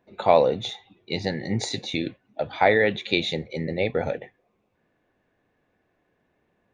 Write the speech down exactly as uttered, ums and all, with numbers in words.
College is an institute of higher education in the neighborhood.